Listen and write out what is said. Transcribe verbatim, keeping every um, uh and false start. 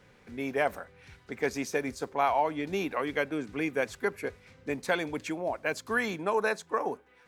need ever, because he said he'd supply all you need. All you got to do is believe that scripture, then tell him what you want. That's greed. No, that's growth.